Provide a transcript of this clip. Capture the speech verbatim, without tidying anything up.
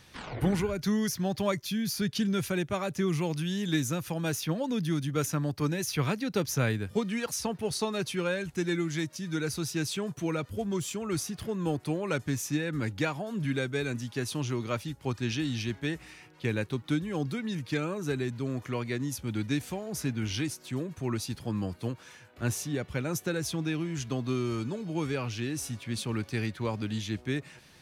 Bonjour à tous, Menton Actu, ce qu'il ne fallait pas rater aujourd'hui, les informations en audio du bassin mentonais sur Radio Topside. Produire cent pour cent naturel, tel est l'objectif de l'association pour la promotion Le Citron de Menton, la P C M garante du label Indication géographique protégée I G P qu'elle a obtenu en deux mille quinze. Elle est donc l'organisme de défense et de gestion pour le citron de Menton. Ainsi, après l'installation des ruches dans de nombreux vergers situés sur le territoire de l'I G P,